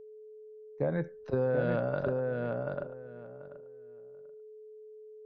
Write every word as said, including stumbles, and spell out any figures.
كانت كانت